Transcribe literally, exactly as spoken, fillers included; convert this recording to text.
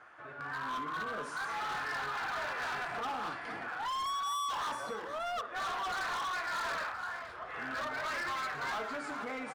You missed. Fuck. Bastard. Uh, just in case.